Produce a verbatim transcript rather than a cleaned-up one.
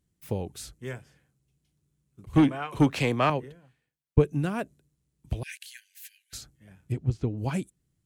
folks. Yes. Who came out. Who came out yeah. But not black young folks. Yeah. It was the white